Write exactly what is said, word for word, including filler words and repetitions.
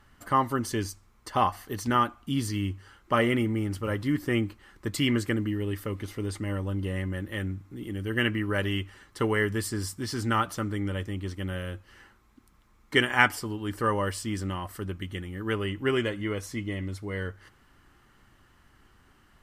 conference is tough. It's not easy by any means, but I do think the team is going to be really focused for this Maryland game, and, and you know they're going to be ready to where this is this is not something that I think is going to going to absolutely throw our season off for the beginning. It really really that U S C game is where